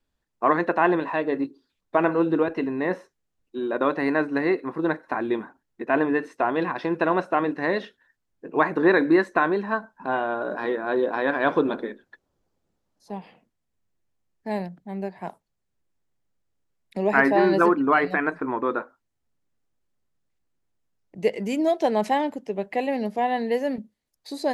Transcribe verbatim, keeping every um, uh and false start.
هروح انت اتعلم الحاجه دي. فانا بنقول دلوقتي للناس الادوات اهي نازله اهي، المفروض انك تتعلمها، تتعلم ازاي تستعملها، عشان انت لو ما استعملتهاش واحد غيرك بيستعملها ه- هي... هي... هي... هياخد مكانك. صح، فعلا عندك حق. الواحد عايزين فعلا لازم نزود الوعي بتاع يتعلم. الناس في الموضوع ده. د- دي النقطة، أنا فعلا كنت بتكلم إنه فعلا لازم، خصوصا